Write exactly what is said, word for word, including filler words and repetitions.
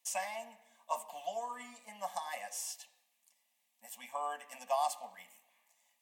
sang of glory in the highest. As we heard in the gospel reading,